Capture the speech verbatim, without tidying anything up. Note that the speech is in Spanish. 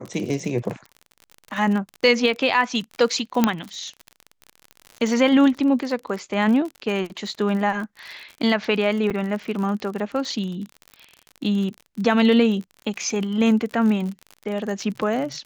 Sí, eh, sigue, por favor. Ah, no. Te decía que así, Toxicómanos. Ese es el último que sacó este año, que de hecho estuve en la, en la Feria del Libro, en la firma de autógrafos y, y ya me lo leí. Excelente también. De verdad, si puedes,